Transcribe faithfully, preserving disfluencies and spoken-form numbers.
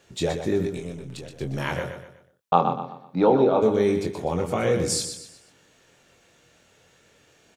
objective and objective matter. Um, the only other way to quantify it is